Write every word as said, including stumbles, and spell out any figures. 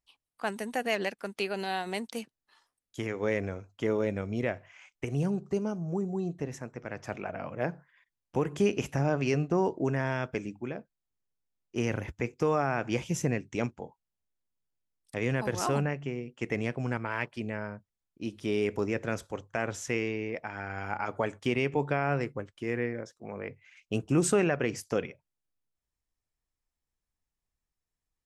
Contenta de hablar contigo nuevamente. Qué bueno, qué bueno. Mira, tenía un tema muy, muy interesante para charlar ahora, porque estaba viendo una película eh, respecto a viajes en el tiempo. Había una Oh, wow. persona que, que tenía como una máquina y que podía transportarse a, a cualquier época, de cualquier, eh, así como de, incluso en la prehistoria.